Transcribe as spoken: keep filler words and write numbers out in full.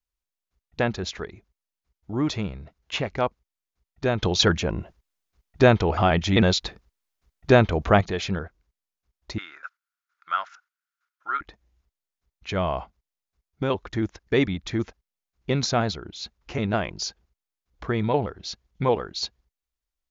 dentistry, routine checkup, dental surgeon, dental hygienist, dental practitioner, teeth, mouth, root, jaw, milk tooth, baby tooth, incisors, canines, premolars, molars.